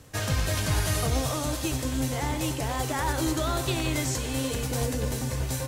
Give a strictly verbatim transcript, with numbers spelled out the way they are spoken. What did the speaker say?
大きく何かが動き出してる